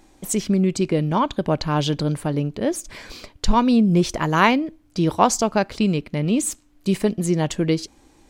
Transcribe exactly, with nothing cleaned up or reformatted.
dreißigminütige Nordreportage drin verlinkt ist. Tommy nicht allein, die Rostocker Klinik-Nannies, die finden Sie natürlich